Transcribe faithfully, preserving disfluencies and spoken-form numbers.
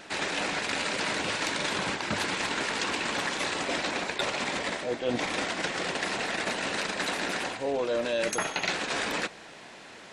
I've done a hole down there, but